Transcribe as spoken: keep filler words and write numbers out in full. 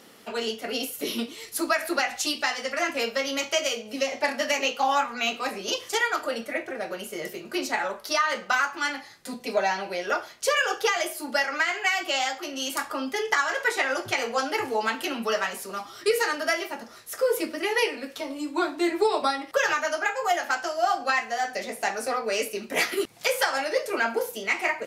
quelli tristi, super super cheap, avete presente che ve li mettete e perdete le corne così. C'erano quei tre protagonisti del film, quindi c'era l'occhiale Batman, tutti volevano quello, c'era l'occhiale Superman che quindi si accontentavano, e poi c'era l'occhiale Wonder Woman che non voleva nessuno. Io sono andata lì e ho fatto: scusi, potrei avere l'occhiale di Wonder Woman? Quello mi ha dato proprio quello, ho fatto: oh guarda, tanto ci stanno solo questi in pratica. E stavano dentro una bustina che era questa.